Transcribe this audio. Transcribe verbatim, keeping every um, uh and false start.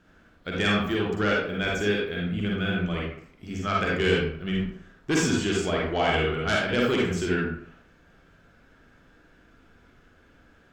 a downfield threat, and that's it. And even then, like, he's not that good. I mean, this is just like wide open. I definitely considered